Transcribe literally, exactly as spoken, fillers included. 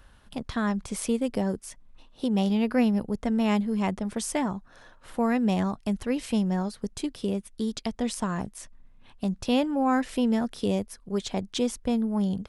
In time to see the goats, he made an agreement with the man who had them for sale, for a male and three females with two kids each at their sides, and ten more female kids which had just been weaned.